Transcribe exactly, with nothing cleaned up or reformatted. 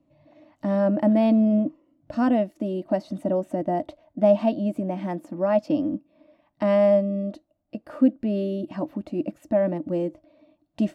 Um, and then part of the question said also that they hate using their hands for writing, and it could be helpful to experiment with diff-